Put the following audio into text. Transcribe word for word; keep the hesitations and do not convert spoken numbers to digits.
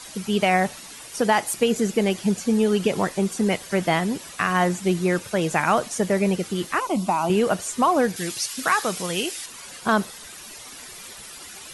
to be there. So that space is going to continually get more intimate for them as the year plays out. So they're going to get the added value of smaller groups, probably. Um,